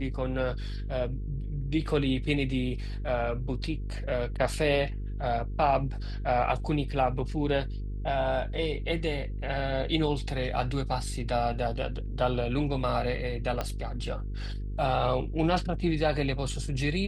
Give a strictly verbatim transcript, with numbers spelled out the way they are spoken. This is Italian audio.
con eh, vicoli pieni di eh, boutique, eh, caffè, eh, pub, eh, alcuni club pure. eh, e- ed è eh, inoltre a due passi da- da- da- dal lungomare e dalla spiaggia. Eh, un'altra attività che le posso suggerire